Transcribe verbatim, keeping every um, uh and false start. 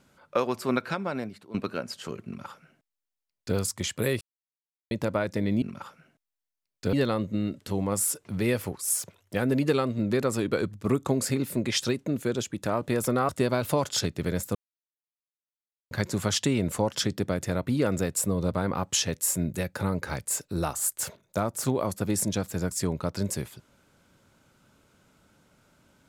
Eurozone kann man ja nicht unbegrenzt Schulden machen. Das Gespräch mit Mitarbeiterinnen machen. Der Niederlanden Thomas Wehrfuss. Ja, in den Niederlanden wird also über Überbrückungshilfen gestritten für das Spitalpersonal, derweil Fortschritte, wenn es darum geht, Krankheit zu verstehen, Fortschritte bei Therapieansätzen oder beim Abschätzen der Krankheitslast. Dazu aus der Wissenschaftsredaktion Katrin Zöffel.